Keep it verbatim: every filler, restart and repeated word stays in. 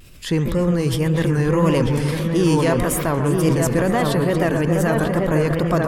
Пэўныя гендерныя ролі. І я прадстаўлю удзельніц перадачы, гэта арганізатарка праекту